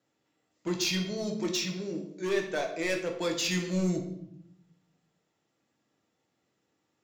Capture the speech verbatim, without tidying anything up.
Почему, почему, это, это почему?